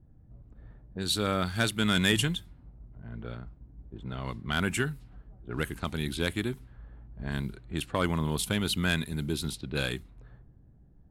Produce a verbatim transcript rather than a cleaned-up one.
is, uh, has been an agent, and uh, he's now a manager. He's a record company executive, and he's probably one of the most famous men in the business today.